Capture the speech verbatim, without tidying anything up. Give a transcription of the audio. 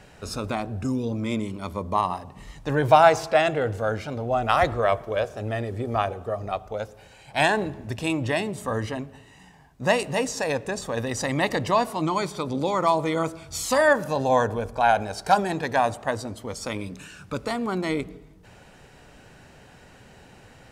of that dual meaning of abad. The Revised Standard Version, the one I grew up with, and many of you might have grown up with, and the King James Version, they, they say it this way. They say, make a joyful noise to the Lord, all the earth. Serve the Lord with gladness. Come into God's presence with singing. But then when they